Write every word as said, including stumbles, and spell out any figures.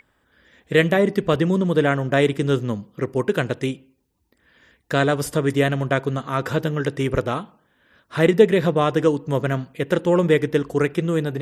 രണ്ടായിരത്തി പതിമൂന്ന് മുതലാണ് ഉണ്ടായിരിക്കുന്നതെന്നും റിപ്പോർട്ട് കണ്ടെത്തി. കാലാവസ്ഥാ വ്യതിയാനമുണ്ടാക്കുന്ന ആഘാതങ്ങളുടെ തീവ്രത, ഹരിതഗ്രഹ വാതക ഉദ്വമനം എത്രത്തോളം വേഗത്തിൽ കുറയ്ക്കുന്നു എന്നതിനെ